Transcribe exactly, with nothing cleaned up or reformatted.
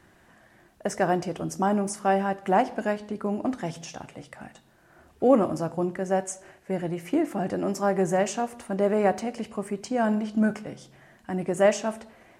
Es garantiert uns Meinungsfreiheit, Gleichberechtigung und Rechtsstaatlichkeit. Ohne unser Grundgesetz wäre die Vielfalt in unserer Gesellschaft, von der wir ja täglich profitieren, nicht möglich. Eine Gesellschaft,